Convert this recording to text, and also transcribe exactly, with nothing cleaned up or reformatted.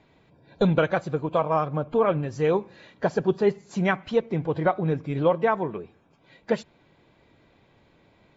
Îmbrăcați-vă cu toată armătura lui Dumnezeu ca să puteți ținea piept împotriva uneltirilor diavolului. Căci